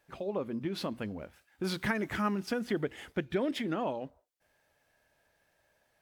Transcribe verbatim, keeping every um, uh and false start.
hold of and do something with. This is kind of common sense here, but, but don't you know